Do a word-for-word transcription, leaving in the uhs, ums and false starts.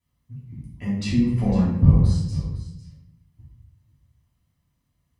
and two foreign posts.